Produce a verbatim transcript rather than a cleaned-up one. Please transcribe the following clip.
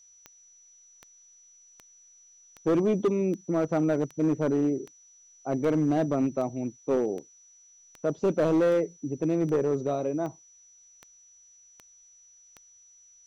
फिर भी तुम तुम्हारे सामने अगर इतनी सारी, अगर मैं बनता हूं तो सबसे पहले जितने भी बेरोजगार है ना,